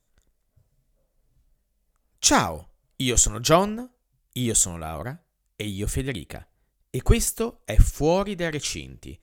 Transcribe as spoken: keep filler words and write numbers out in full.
Ciao, io sono John, io sono Laura e io Federica e questo è Fuori dai recinti,